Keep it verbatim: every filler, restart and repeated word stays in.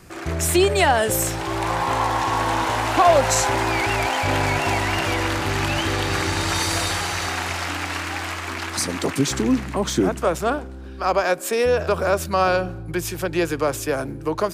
Seniors, coach. So ein Doppelstuhl? Auch schön. Hat was, ne? Aber erzähl doch erstmal ein bisschen von dir, Sebastian. Wo kommst